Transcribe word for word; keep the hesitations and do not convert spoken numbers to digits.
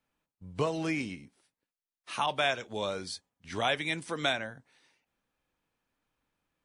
believe how bad it was driving in from Menor